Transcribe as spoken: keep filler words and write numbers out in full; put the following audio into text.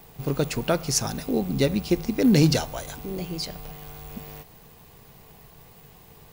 ऊपर का छोटा किसान है वो जैविक खेती पे नहीं जा पाया नहीं जा पाया